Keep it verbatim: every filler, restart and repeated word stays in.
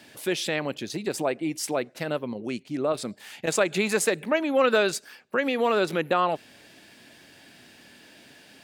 fish sandwiches. He just like eats like ten of them a week. He loves them. And it's like Jesus said, bring me one of those, bring me one of those McDonald's